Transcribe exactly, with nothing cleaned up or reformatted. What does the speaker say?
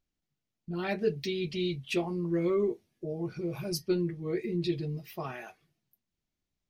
Neither Dee Dee John Roe or her husband were injured in the fire.